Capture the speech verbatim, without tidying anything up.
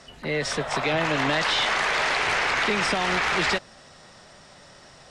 Yes, it's a game and match. King Song was down.